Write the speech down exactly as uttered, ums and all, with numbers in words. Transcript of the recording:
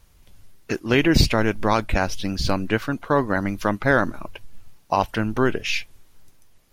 It later started broadcasting some different programming from Paramount, often British.